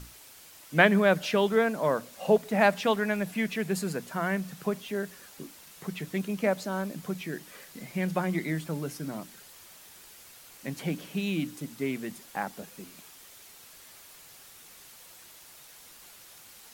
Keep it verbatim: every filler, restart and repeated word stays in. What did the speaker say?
Men who have children or hope to have children in the future, this is a time to put your put your thinking caps on and put your hands behind your ears to listen up. And take heed to David's apathy.